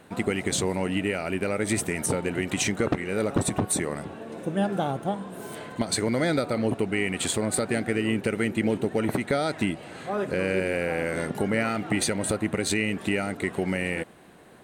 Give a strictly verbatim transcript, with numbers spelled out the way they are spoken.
quelli che sono gli ideali della Resistenza del venticinque aprile della Costituzione. Com'è andata? Ma secondo me è andata molto bene, ci sono stati anche degli interventi molto qualificati, eh, come A M P I siamo stati presenti anche come